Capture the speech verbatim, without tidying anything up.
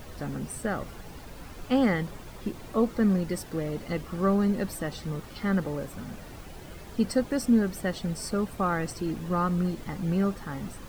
on himself, and he openly displayed a growing obsession with cannibalism. He took this new obsession so far as to eat raw meat at mealtimes,